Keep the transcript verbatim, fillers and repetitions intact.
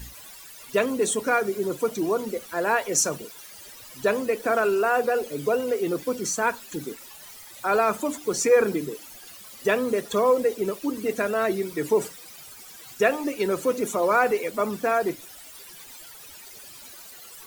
jangde sukaaɓe ina foti wonde alaa e sago jangde karallaagal e golle ina foti saaktude alaa fof ko seerndi ɓe jangde townde ina udditanaa yimɓe fof jangde ina foti fawaade e ɓamtaade